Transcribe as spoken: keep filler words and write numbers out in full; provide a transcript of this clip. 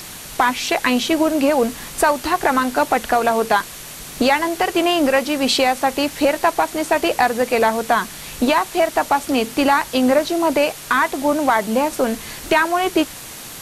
पाचशे ऐंशी गुण घेऊन चौथा क्रमांक पटकावला होता। यानंतर तिने इंग्रजी विषयासाठी फेर तपासणीसाठी अर्ज केला होता। या फेर तपासणीत तिला इंग्रजीमध्ये आठ गुण वाढले असून त्यामुळे ती